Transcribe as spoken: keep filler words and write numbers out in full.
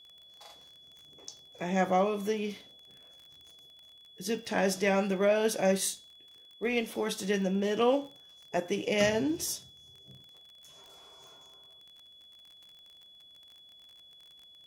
I have all of the zip ties down the rows. I reinforced it in the middle at the ends.